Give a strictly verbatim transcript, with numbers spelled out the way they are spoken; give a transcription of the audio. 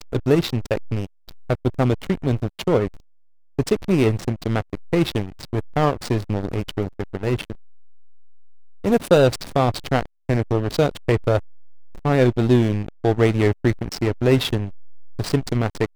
ablation techniques have become a treatment of choice, particularly in symptomatic patients with paroxysmal atrial fibrillation. In a first fast-track clinical research paper, cryoballoon or radiofrequency ablation for symptomatic